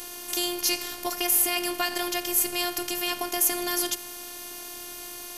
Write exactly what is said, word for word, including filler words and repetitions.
quente, porque segue um padrão de aquecimento que vem acontecendo nas últimas